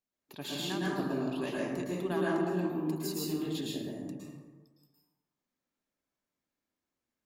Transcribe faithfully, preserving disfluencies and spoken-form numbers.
trascinato dalla corrente durante l'occultazione precedente.